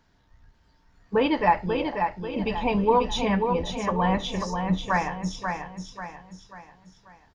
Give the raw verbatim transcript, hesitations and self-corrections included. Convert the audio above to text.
Later that year, he became world champion at Sallanches in France.